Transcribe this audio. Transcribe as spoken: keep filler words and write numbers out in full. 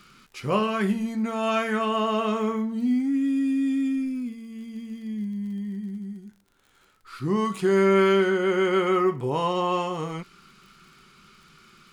چاینایامی شکر بان